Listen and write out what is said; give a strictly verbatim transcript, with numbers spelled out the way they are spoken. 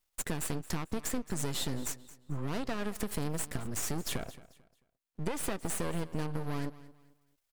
discussing topics and positions right out of the famous Kama Sutra. This episode hit number one